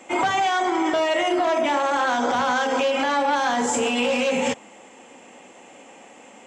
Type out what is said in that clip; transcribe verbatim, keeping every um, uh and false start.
पैगंबर को या खाके नवासे